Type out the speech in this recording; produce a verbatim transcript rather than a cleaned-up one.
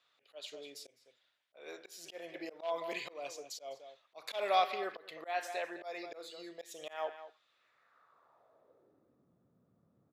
press release. And uh, this is getting to be a long video lesson, so I'll cut it off here, but congrats to everybody, those of you missing out.